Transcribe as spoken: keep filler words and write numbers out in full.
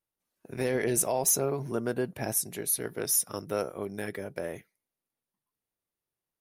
There is also limited passenger service on the Onega Bay.